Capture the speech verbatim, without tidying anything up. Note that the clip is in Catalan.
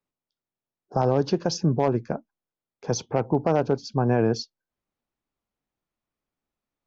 La lògica simbòlica, que es preocupa de totes maneres.